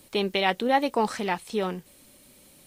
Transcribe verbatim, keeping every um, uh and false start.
Temperatura de congelación.